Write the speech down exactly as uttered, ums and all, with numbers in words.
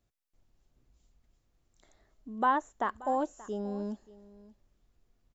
баста осень